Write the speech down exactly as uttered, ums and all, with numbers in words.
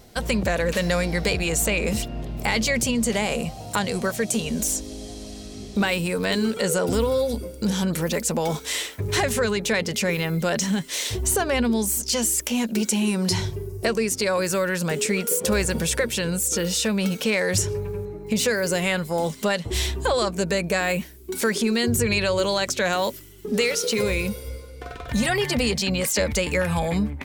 Nothing better than knowing your baby is safe. Add your teen today on Uber for Teens. My human is a little unpredictable. I've really tried to train him, but some animals just can't be tamed. At least he always orders my treats, toys, and prescriptions to show me he cares. He sure is a handful, but I love the big guy. For humans who need a little extra help, there's Chewy. You don't need to be a genius to update your home.